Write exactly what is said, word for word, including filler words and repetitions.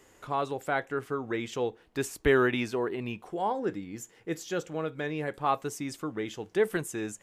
causal factor for racial disparities or inequalities. It's just one of many hypotheses for racial differences